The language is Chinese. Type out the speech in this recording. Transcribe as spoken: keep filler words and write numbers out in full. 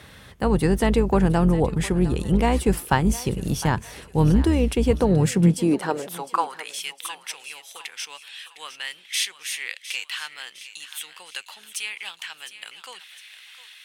那我觉得在这个过程当中，我们是不是也应该去反省一下，我们对这些动物是不是给予他们足够的一些尊重，又或者说我们是不是给他们以足够的空间，让他们能够